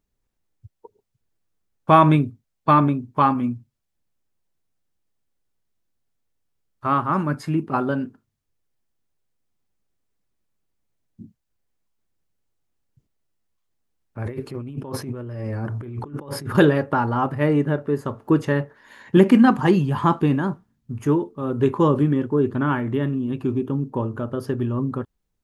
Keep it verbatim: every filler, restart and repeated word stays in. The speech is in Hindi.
Farming, farming, farming. हाँ हाँ, मछली पालन। अरे क्यों नहीं पॉसिबल है यार, बिल्कुल पॉसिबल है, तालाब है इधर पे, सब कुछ है। लेकिन ना भाई यहाँ पे ना, जो अ, देखो अभी मेरे को इतना आइडिया नहीं है क्योंकि तुम कोलकाता से बिलोंग